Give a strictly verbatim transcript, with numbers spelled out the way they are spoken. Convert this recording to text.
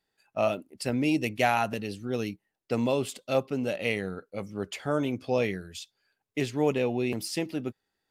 Uh, to me, the guy that is really the most up in the air of returning players is Roydell Williams, simply because